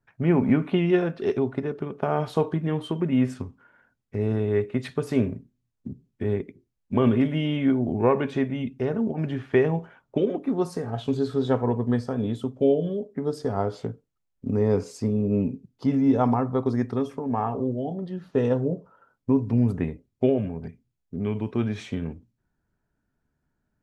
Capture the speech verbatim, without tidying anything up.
Meu, eu queria, eu queria perguntar a sua opinião sobre isso. É, que tipo assim, é, mano, ele, o Robert, ele era um homem de ferro. Como que você acha? Não sei se você já parou pra pensar nisso. Como que você acha, né, assim, que ele- a Marvel vai conseguir transformar o Homem de Ferro no Doomsday? Como, velho? No Doutor Destino?